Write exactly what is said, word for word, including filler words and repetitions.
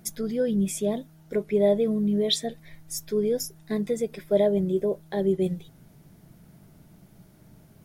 Estudio inicial, propiedad de Universal Studios antes de que fuera vendido a Vivendi.